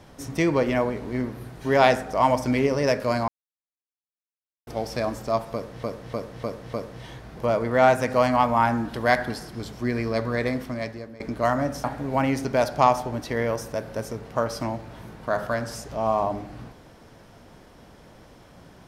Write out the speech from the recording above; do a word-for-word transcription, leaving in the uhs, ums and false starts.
To do, but you know, we, we realized almost immediately that going on wholesale and stuff, but but but but but but we realized that going online direct was was really liberating from the idea of making garments. We want to use the best possible materials. That that's a personal preference. Um,